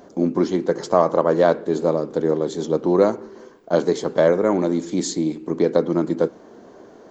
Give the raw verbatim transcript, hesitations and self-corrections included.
un projecte que estava treballat des de l'anterior legislatura es deixa perdre, un edifici propietat d'una entitat